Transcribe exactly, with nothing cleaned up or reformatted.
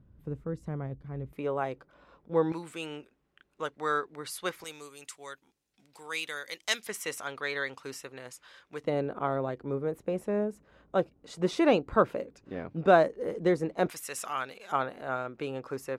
for the first time, I kind of feel like we're moving, like we're we're swiftly moving toward greater, an emphasis on greater inclusiveness within our like movement spaces. Like sh- the shit ain't perfect, yeah, but uh, there's an emphasis on on um, being inclusive.